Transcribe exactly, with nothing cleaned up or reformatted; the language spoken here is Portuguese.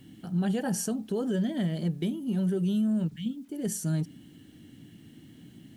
Uma geração toda, né? É bem, é um joguinho bem interessante.